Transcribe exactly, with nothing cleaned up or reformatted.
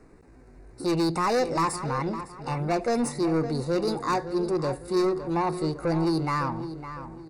He retired last month and reckons he will be heading out into the field more frequently now.